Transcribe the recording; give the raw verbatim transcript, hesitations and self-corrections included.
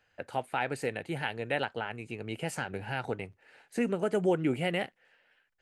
ท็อป ไฟว์ เปอร์เซ็นต์ อ่ะที่หาเงินได้หลักล้านจริงๆอะมีแค่สามถึงห้าคนเองซึ่งมันก็จะวนอยู่แค่เนี้ย